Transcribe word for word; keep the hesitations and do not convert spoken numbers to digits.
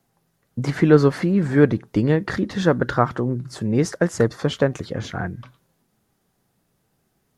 Die Philosophie würdigt Dinge kritischer Betrachtung, die zunächst als selbstverständlich erscheinen.